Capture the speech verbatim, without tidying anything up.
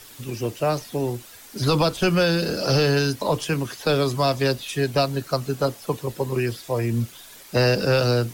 dużo czasu. Zobaczymy, o czym chce rozmawiać dany kandydat, co proponuje w swoim